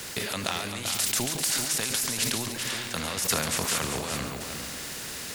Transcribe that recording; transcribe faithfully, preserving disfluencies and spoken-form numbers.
und A nicht tut, selbst nicht tut, dann hast du einfach verloren.